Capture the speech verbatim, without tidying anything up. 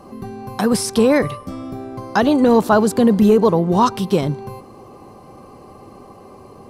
I was scared. I didn't know if I was going to be able to walk again.